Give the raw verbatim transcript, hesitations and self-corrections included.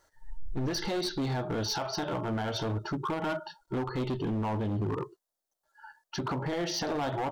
In this case, we have a subset of a Maris over two product located in Northern Europe. To compare satellite